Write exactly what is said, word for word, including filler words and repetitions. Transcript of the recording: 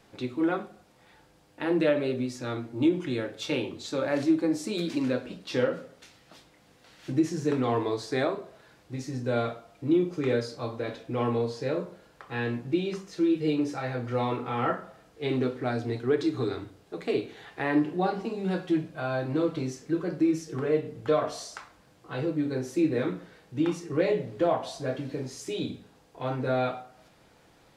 reticulum, and there may be some nuclear change. So as you can see in the picture, this is a normal cell, this is the nucleus of that normal cell, and these three things I have drawn are endoplasmic reticulum. Okay, and one thing you have to uh, notice, look at these red dots. I hope you can see them. These red dots that you can see on the